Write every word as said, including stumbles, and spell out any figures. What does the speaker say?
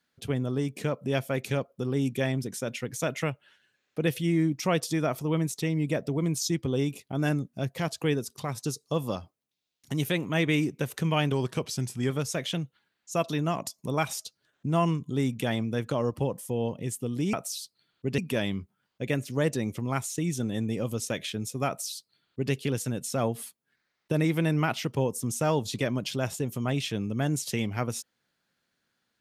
between the League Cup, the F A Cup, the league games, et cetera, et cetera. But if you try to do that for the women's team, you get the Women's Super League and then a category that's classed as other. And you think maybe they've combined all the cups into the other section. Sadly not. The last non-league game they've got a report for is the league. That's ridiculous game against Reading from last season in the other section. So that's ridiculous in itself. Then even in match reports themselves, you get much less information. The men's team have a